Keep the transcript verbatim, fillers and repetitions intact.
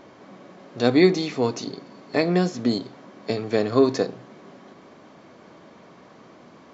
W D forty Agnes B and Van Houten